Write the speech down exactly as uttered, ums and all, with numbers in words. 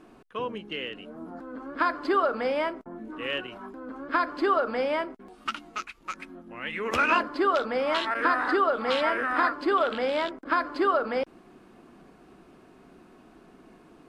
Call me Daddy. Hop to it, man. Daddy. Hop to it, man. Why you little? Hop to it, man. Hop to it, man. Hop to it, man. Hop to it, man.